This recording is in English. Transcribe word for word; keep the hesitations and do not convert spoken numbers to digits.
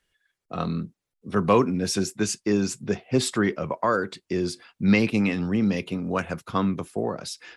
um, verboten. This is this is the history of art, is making and remaking what have come before us.